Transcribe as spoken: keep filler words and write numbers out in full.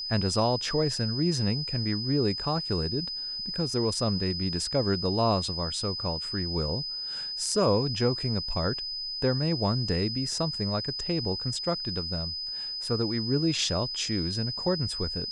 And as all choice and reasoning can be really calculated, because there will someday be discovered the laws of our so-called free will, so, joking apart, there may one day be something like a table constructed of them, so that we really shall choose in accordance with it.